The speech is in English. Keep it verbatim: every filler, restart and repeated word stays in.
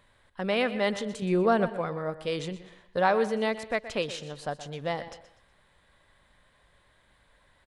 I may have mentioned to you on a former occasion that I was in expectation of such an event.